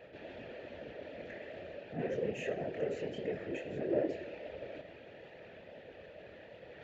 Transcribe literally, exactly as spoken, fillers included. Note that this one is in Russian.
А еще вопрос я тебе хочу задать.